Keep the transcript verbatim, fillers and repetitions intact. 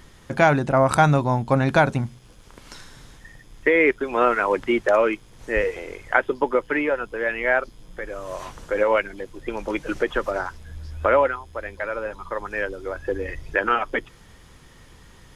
Cable, trabajando con, con el karting. Sí, fuimos a dar una vueltita hoy. Eh, hace un poco de frío, no te voy a negar, pero pero bueno, le pusimos un poquito el pecho para, para bueno, para encarar de la mejor manera lo que va a ser eh, la nueva fecha.